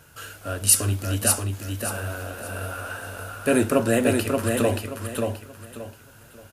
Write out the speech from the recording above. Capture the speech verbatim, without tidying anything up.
uh, disponibilità, disponibilità uh, per il problema per che, il problema purtroppo, che purtroppo